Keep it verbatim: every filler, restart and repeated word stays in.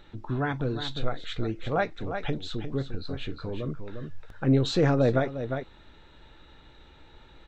grabbers to actually collect, or pencil grippers I should call them, and you'll see how they've